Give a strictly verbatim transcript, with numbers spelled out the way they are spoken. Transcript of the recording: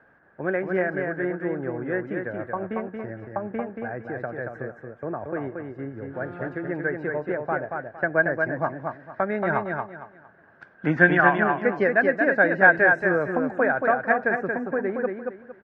我们连线美国之音驻纽约记者方斌，请方斌来介绍这次首脑会议以及有关全球应对气候变化的相关的情况。方斌你好。你好。凌晨你好。这简单的介绍一下这次峰会啊，召开这次峰会的一个